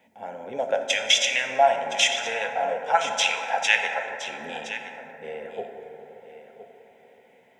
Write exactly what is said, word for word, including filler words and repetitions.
あの今からじゅうななねんまえに自粛であのパンチを立ち上げた時に、えー